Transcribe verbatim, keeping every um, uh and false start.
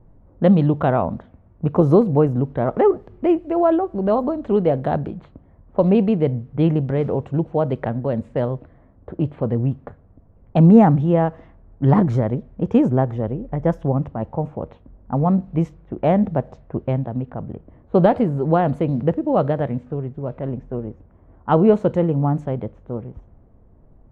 let me look around. Because those boys looked around. They, they, they, were, look, they were going through their garbage for maybe the daily bread or to look for what they can go and sell to eat for the week. And me, I'm here, luxury. It is luxury. I just want my comfort. I want this to end, but to end amicably. So that is why I'm saying the people who are gathering stories, who are telling stories, are we also telling one-sided stories?